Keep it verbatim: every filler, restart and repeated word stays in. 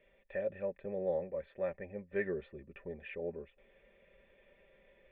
Tad helped him along by slapping him vigorously between the shoulders.